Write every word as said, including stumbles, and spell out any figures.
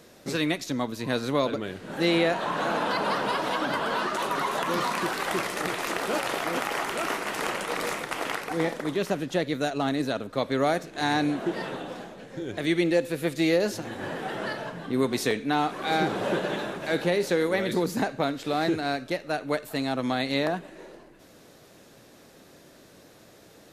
Sitting next to him obviously has as well, but the... Uh, we, we just have to check if that line is out of copyright, and... Have you been dead for fifty years? You will be soon. Now, uh, OK, so we're aiming right. towards that punchline. Uh, get that wet thing out of my ear.